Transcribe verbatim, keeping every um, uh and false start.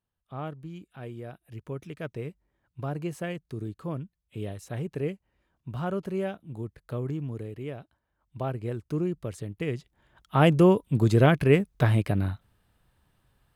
R B I ᱟᱜ report ᱞᱮᱠᱟᱛᱮ ᱵᱟᱨᱜᱮᱥᱟᱭ ᱛᱩᱨᱩᱭ ᱠᱷᱚᱱ ᱮᱭᱟᱭ ᱥᱟᱹᱦᱤᱛ ᱨᱮ ᱵᱷᱟᱨᱚᱛ ᱨᱮᱭᱟᱜ ᱜᱩᱴ ᱠᱟᱹᱣᱰᱤ ᱢᱩᱨᱟᱹᱭ ᱨᱮᱭᱟᱜ ᱵᱟᱨᱜᱮᱞ ᱛᱩᱨᱩᱭ ᱯᱟᱨᱥᱮᱱᱴᱮᱡᱽ ᱟᱭ ᱫᱚ ᱜᱩᱡᱨᱟᱴ ᱨᱮ ᱛᱟᱦᱮᱸ ᱠᱟᱱᱟ ᱾